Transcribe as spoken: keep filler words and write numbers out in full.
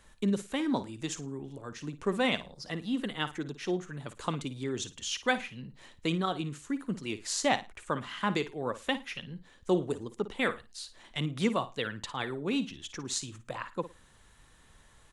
In the family, this rule largely prevails, and even after the children have come to years of discretion, they not infrequently accept, from habit or affection, the will of the parents, and give up their entire wages to receive back a